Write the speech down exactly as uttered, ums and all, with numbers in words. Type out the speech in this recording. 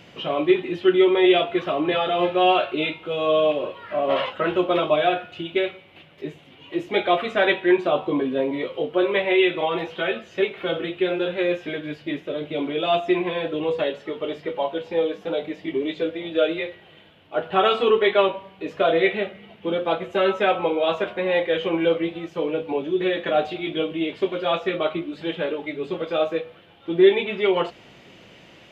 खुशामदीद। इस वीडियो में ये आपके सामने आ रहा होगा एक फ्रंट ओपन अबाया, ठीक है। इस इसमें काफ़ी सारे प्रिंट्स आपको मिल जाएंगे। ओपन में है ये गाउन स्टाइल, सिल्क फैब्रिक के अंदर है। स्लीव्स इसकी इस तरह की अम्ब्रेला आसिन है, दोनों साइड्स के ऊपर इसके पॉकेट्स हैं और इस तरह की इसकी डोरी चलती हुई जा रही है। अट्ठारह सौ रुपये का इसका रेट है। पूरे पाकिस्तान से आप मंगवा सकते हैं, कैश ऑन डिलीवरी की सहूलत मौजूद है। कराची की डिलीवरी एक सौ पचास है, बाकी दूसरे शहरों की दो सौ पचास है। तो देर नहीं कीजिए, व्हाट्सएप